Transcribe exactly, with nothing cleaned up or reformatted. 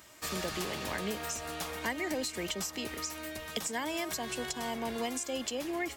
From W N U R News. I'm your host, Rachel Spears. It's nine a.m. Central Time on Wednesday, January